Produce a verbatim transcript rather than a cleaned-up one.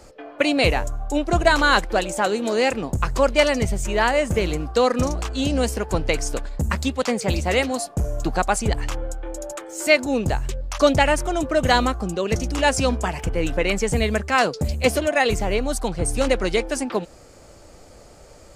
Primera, un programa actualizado y moderno, acorde a las necesidades del entorno y nuestro contexto. Aquí potencializaremos tu capacidad. Segunda, contarás con un programa con doble titulación para que te diferencies en el mercado. Esto lo realizaremos con gestión de proyectos en común.